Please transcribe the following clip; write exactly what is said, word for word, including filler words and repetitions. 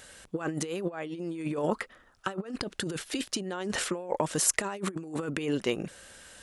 One day, while in New York, I went up to the fifty-ninth floor of a sky remover building.